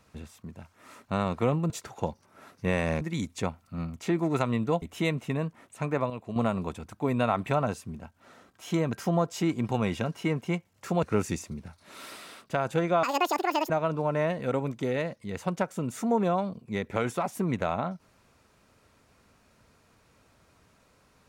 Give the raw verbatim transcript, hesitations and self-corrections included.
하셨습니다. 어, 그런 분 스토커. 예, 들이 있죠. 음, 칠구구삼 님도 티엠티는 상대방을 고문하는 거죠. 듣고 있는 남편 하셨습니다. 티엠, too much information, 티엠티, too much 그럴 수 있습니다. 자, 저희가 나가는 동안에 여러분께 예, 선착순 이십 명 예, 별 쐈습니다.